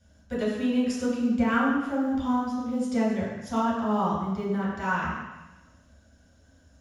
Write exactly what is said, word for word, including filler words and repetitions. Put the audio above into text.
But the phoenix, looking down from the palms of his desert, saw it all and did not die.